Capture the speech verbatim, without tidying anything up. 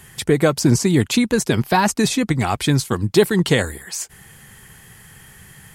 pickups and see your cheapest and fastest shipping options from different carriers.